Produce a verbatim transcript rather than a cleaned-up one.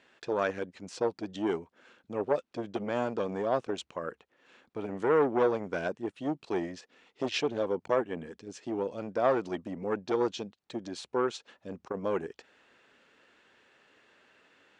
till I had consulted you, nor what to demand on the author's part, but am very willing that, if you please, he should have a part in it, as he will undoubtedly be more diligent to disperse and promote it.